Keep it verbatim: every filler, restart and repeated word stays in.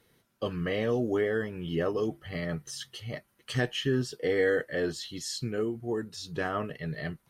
A male wearing yellow pants catches air as he snowboards down an empty